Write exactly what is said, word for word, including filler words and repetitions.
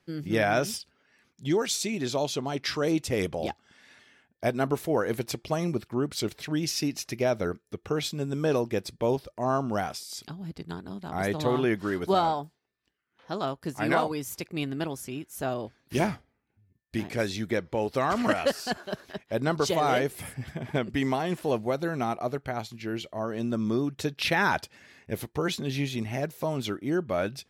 Mm-hmm. Yes. Your seat is also my tray table. Yeah. At number four, if it's a plane with groups of three seats together, the person in the middle gets both armrests. Oh, I did not know that was I the totally law. agree with well, that. Well, hello, because you always stick me in the middle seat, so... Yeah, because nice. you get both armrests. At number Jealous. five, be mindful of whether or not other passengers are in the mood to chat. If a person is using headphones or earbuds,